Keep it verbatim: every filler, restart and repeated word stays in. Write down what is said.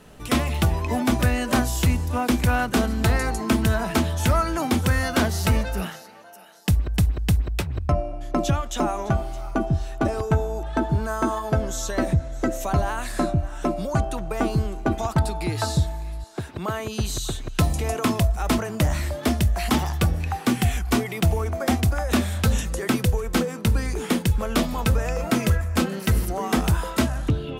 Un pedacito a cada nena, solo un pedacito. Ciao ciao, eu não sei falar muito bem português, mas quero aprender. Pretty boy baby, dirty boy baby, Maluma baby.